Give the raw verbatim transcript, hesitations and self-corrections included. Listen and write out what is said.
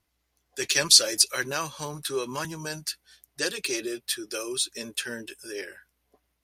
The campsites are now home to a monument dedicated to those interned there.